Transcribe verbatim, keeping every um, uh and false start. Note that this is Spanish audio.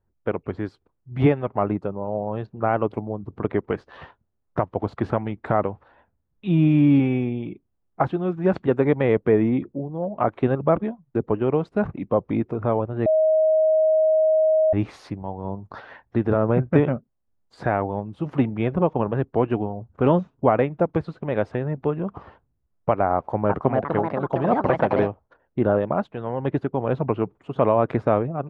pero pues es bien normalito, no es nada del otro mundo, porque pues tampoco es que sea muy caro. Y hace unos días, fíjate que me pedí uno aquí en el barrio de pollo roster y papito, esa buena llegadísimo, weón. Literalmente, o sea, weón, un sufrimiento para comerme ese pollo, weón. Fueron cuarenta pesos que me gasté en el pollo para comer como que una comida presa, creo. Y la demás, yo no me quise comer eso, por eso su salado a qué sabe, a,